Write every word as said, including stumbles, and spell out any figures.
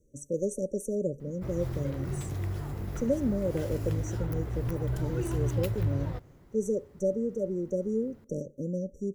For this episode of Land Life Finance. To learn more about what the Michigan League for Public Policy is working on, visit w w w dot m l p